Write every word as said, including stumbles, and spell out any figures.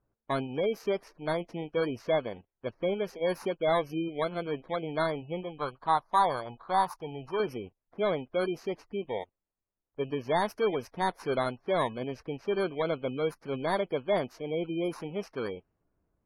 On May sixth, nineteen thirty-seven, the famous airship L Z one twenty-nine Hindenburg caught fire and crashed in New Jersey, killing thirty-six people. The disaster was captured on film and is considered one of the most dramatic events in aviation history.